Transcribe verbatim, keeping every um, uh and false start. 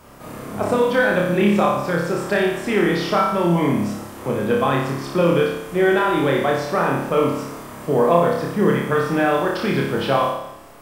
A soldier and a police officer sustained serious shrapnel wounds when a device exploded near an alleyway by Strand Close. Four other security personnel were treated for shock.